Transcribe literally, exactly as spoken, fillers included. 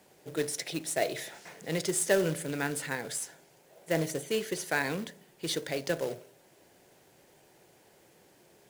of goods to keep safe, and it is stolen from the man's house. Then if the thief is found, he shall pay double.